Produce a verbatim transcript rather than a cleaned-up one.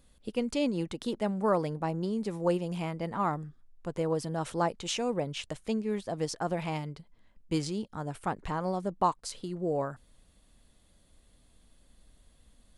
He continued to keep them whirling by means of waving hand and arm, but there was enough light to show Wrench the fingers of his other hand, busy on the front panel of the box he wore.